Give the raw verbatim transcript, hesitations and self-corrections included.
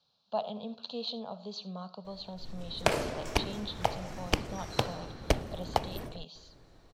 But an implication of this remarkable transformation is that change in tempo is not felt at a steady pace.